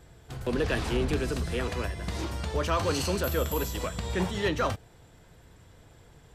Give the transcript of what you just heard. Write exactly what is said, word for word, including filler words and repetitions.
我们的感情就是这么培养出来的。我查过，你从小就有偷的习惯，跟第一任丈夫。